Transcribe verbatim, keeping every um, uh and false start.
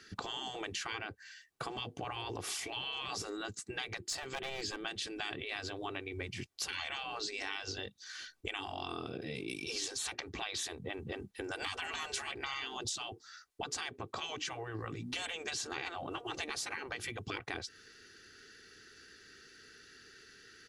home and try to come up with all the flaws and the negativities and mention that he hasn't won any major titles. He hasn't, you know, uh, he's in second place in, in, in, in the Netherlands right now. And so what type of coach are we really getting? This and I know one thing I said on Benfica podcast.